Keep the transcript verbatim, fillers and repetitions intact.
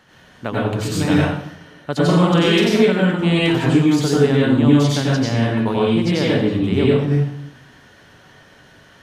라고 하겠습니다. 저는 저희 책회를 통해 다중유서에 대한 운영 시간 제한을 거의 해제해야 되는데요.